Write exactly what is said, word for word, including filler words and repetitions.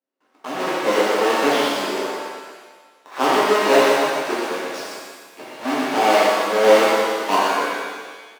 How would that make a difference if you have more confidence?